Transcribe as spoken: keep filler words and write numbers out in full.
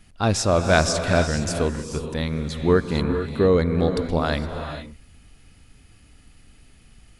I saw vast caverns filled with the things, working, growing, multiplying.